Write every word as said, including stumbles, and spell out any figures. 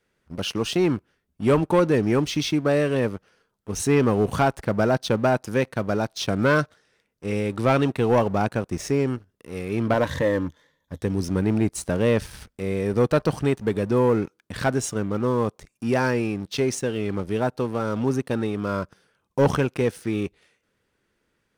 בשלושים, יום קודם, יום שישי בערב, עושים ארוחת קבלת שבת וקבלת שנה, כבר נמכרו ארבעה כרטיסים, אם בא לכם, אתם מוזמנים להצטרף, זו אותה תוכנית בגדול, אחת עשרה מנות, יין, צ'ייסרים, אווירה טובה, מוזיקה נעימה, אוכל כיפי,